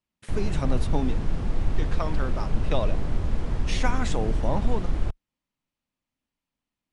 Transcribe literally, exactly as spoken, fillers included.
非常的聪明，这 counter 打得漂亮。杀手皇后呢？